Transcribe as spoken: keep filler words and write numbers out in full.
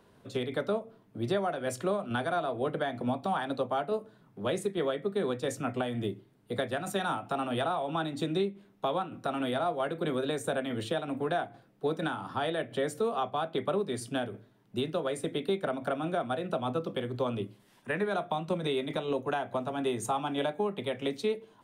చేరికతో విజయవాడ వెస్ట్లో నగరాల vote bank మొత్తం ఆయనతో పాటు వైసీపీ వైపుకి వచ్చేసినట్లయింది. ఇక జనసేన తనను ఎలా అవమానించింది, పవన్ తనను ఎలా వాడుకుని వదిలేశారనే విషయాలను కూడా పోతిన హైలైట్ చేస్తూ ఆ పార్టీ పరువు తీస్తున్నారు. దీంతో వైసీపీకి క్రమక్రమంగా మరింత మద్దతు పెరుగుతోంది. రెండు వేల పంతొమ్మిది ఎన్నికలలో కూడా కొంతమంది సామాన్యులకు టికెట్లు ఇచ్చి